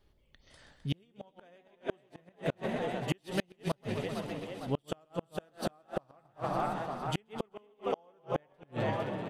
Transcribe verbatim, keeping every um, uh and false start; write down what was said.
یہی موقع ہے کہ اس ذہن جس میں حکمت ہے، وہ ساتوں ساتھ سات پہاڑ جن پر وہ عورت بیٹھی ہے